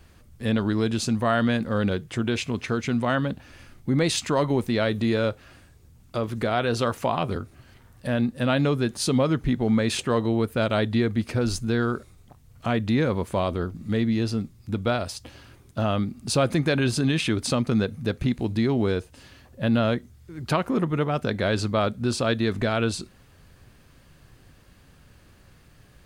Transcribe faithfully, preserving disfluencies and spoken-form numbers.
in a religious environment or in a traditional church environment, we may struggle with the idea of God as our Father. And and I know that some other people may struggle with that idea because their idea of a father maybe isn't the best. Um, so I think that is an issue. It's something that, that people deal with. And uh, talk a little bit about that, guys, about this idea of God as